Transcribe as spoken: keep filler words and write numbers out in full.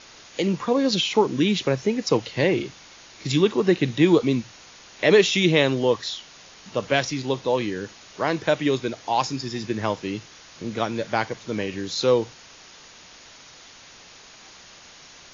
and he probably has a short leash, but I think it's okay. Because you look at what they can do. I mean, Emmett Sheehan looks the best he's looked all year. Ryan Pepio's been awesome since he's been healthy and gotten back up to the majors. So